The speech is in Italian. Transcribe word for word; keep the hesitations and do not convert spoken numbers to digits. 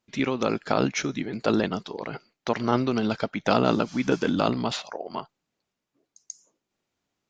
Ritiro dal calcio diventa allenatore, tornando nella capitale alla guida dell'Almas Roma.